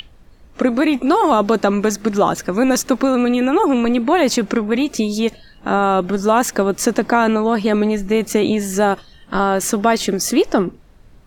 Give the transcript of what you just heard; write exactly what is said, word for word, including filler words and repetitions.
Приберіть ногу або там без будь ласка. Ви наступили мені на ногу, мені боляче, приберіть її, а, будь ласка. От це така аналогія, мені здається, із а, собачим світом.